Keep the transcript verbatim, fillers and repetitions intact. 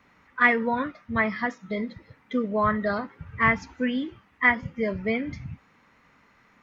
I want my husband to wander as free as the wind.